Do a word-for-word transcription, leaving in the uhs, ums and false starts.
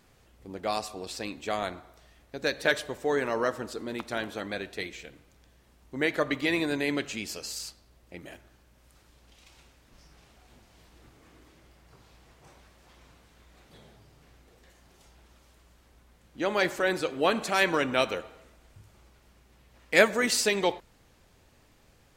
from the Gospel of Saint John. Got that text before you, and I'll reference it many times in our meditation. We make our beginning in the name of Jesus. Amen. You know, my friends, at one time or another, every single